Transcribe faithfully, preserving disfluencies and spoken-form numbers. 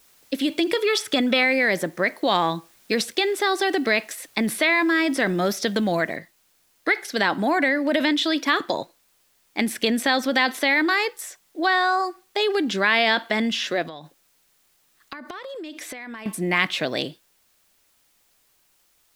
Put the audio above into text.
If you think of your skin barrier as a brick wall, your skin cells are the bricks and ceramides are most of the mortar. Bricks without mortar would eventually topple. And skin cells without ceramides? Well, they would dry up and shrivel. Our body makes ceramides naturally.